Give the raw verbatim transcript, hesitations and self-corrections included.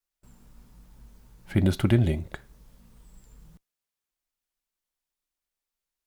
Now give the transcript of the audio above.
findest du den Link.